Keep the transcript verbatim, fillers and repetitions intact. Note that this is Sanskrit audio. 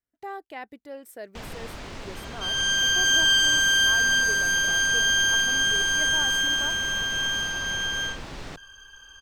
टाटा कैपिटल् सर्विसेस् इत्यस्मात् उपभोक्तृ स्थायि ऋणम् प्राप्तुम् अहं योग्यः अस्मि वा?